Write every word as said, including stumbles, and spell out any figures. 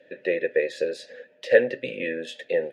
databases tend to be used in